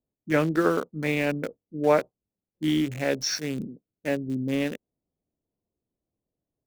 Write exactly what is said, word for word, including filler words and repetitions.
younger man what he had seen, and the man